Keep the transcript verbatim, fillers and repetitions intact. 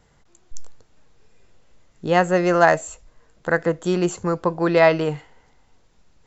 я завелась прокатились мы погуляли